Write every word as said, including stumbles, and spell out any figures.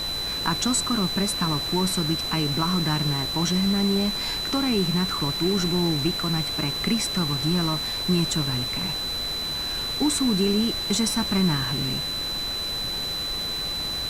A čoskoro prestalo pôsobiť aj blahodárne požehnanie, ktoré ich nadchlo túžbou vykonať pre Kristovo dielo niečo veľké. Usúdili, že sa prenáhlili.